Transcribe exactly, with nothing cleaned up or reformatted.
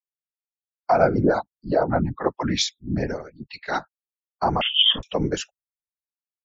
A la vila hi ha una necròpolis meroítica amb les tombes.